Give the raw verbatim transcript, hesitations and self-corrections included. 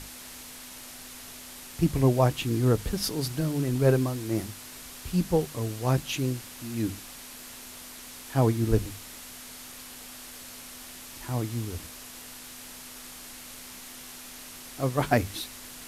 People are watching. Your epistles known and read among men. People are watching you. How are you living? How are you living? Arise.